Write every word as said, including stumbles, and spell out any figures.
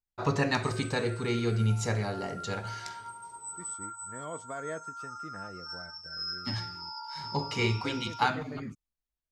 poterne approfittare pure io di iniziare a leggere. Sì, sì, ne ho svariate centinaia, guarda. E... ok, quindi... am-